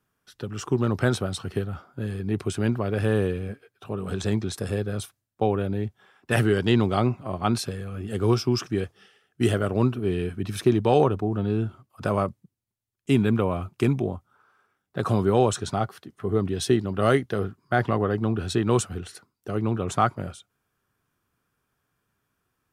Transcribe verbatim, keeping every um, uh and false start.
der blev skudt med nogle panserværnsraketter øh, nede på Cementvej. Der havde, jeg tror det var Hells Angels, der havde deres borg dernede. Der har vi været nede nogle gange og renset, og jeg kan også huske, at vi, vi har været rundt ved, ved de forskellige borgere, der boede dernede, og der var en af dem, der var genboer. Der kommer vi over og skal snakke, for at høre, om de har set noget. Der var ikke, der var, mærkeligt nok var der ikke nogen, der havde set noget som helst. Der var ikke nogen, der ville snakke med os.